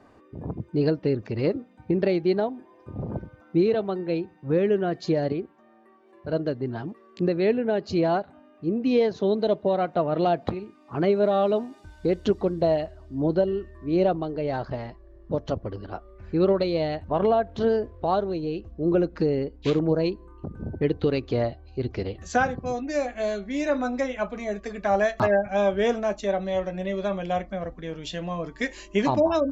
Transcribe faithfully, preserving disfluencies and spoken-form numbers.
நிகழ்த்த இருக்கிறேன். இன்றைய தினம் வீரமங்கை வேலுநாச்சியாரின் பிறந்த தினம். இந்த வேலுநாச்சியார் இந்திய சுதந்திர போராட்ட வரலாற்றில் அனைவராலும் ஏற்றுக்கொண்ட முதல் வீரமங்கையாக போற்றப்படுகிறார். இவருடைய வரலாற்று பார்வையை உங்களுக்கு ஒரு முறை எடுத்துரைக்க இருக்கிறேன். சார், இப்போ வந்து வீரமங்கை அப்படின்னு எடுத்துக்கிட்டாலே வேலுநாச்சியார் அம்மையாரோட நினைவு தான் எல்லாருக்குமே வரக்கூடிய ஒரு விஷயமா இருக்கு. இது போல